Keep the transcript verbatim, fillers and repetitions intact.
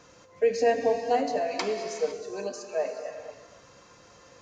For example, Plato uses them to illustrate